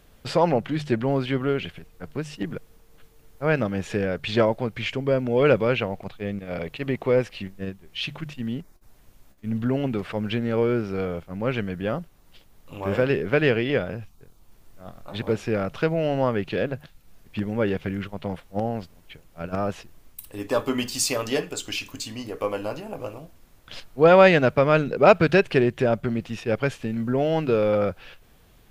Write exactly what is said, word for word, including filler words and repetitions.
Ensemble, en plus, t'es blond aux yeux bleus. J'ai fait, c'est pas possible. Ah ouais, non, mais c'est. euh, Puis j'ai rencontré, puis je suis tombé amoureux là-bas. J'ai rencontré une euh, Québécoise qui venait de Chicoutimi, une blonde aux formes généreuses. euh, Enfin, moi, j'aimais bien. C'était Ouais. Valé- Valérie. Ouais, c'était un- Ah J'ai ouais. passé un très bon moment avec elle. Et puis bon, bah, il a fallu que je rentre en France. Donc euh, voilà, c'est. Elle était un peu métissée indienne parce que chez Koutimi, il y a pas mal d'Indiens là-bas, non? Ouais, ouais, il y en a pas mal. Bah, peut-être qu'elle était un peu métissée. Après, c'était une blonde. euh,